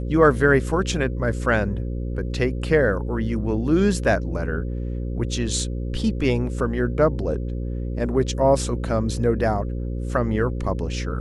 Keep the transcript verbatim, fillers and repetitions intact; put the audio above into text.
You are very fortunate, my friend, but take care, or you will lose that letter, which is peeping from your doublet, and which also comes, no doubt, from your publisher.